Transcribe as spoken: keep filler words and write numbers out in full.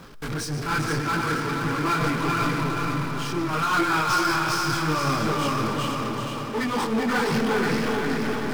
Representante del diplomático, ciudadanas y ciudadanos. Hoy nos comunica la historia.